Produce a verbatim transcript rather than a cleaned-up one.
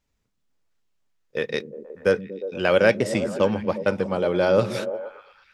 Eh, eh, da- la verdad que sí, somos bastante mal hablados.